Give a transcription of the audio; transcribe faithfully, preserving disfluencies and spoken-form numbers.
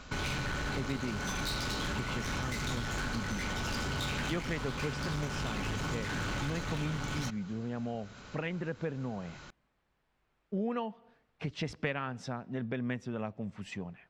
e vedi che c'è tanto di vita. Io credo questo è il messaggio che noi come individui dobbiamo prendere per noi. Uno, che c'è speranza nel bel mezzo della confusione.